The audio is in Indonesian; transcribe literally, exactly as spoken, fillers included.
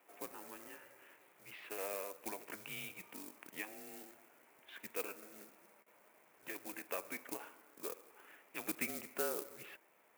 apa namanya bisa pulang pergi gitu, yang sekitaran Jabodetabek lah, enggak, yang penting kita bisa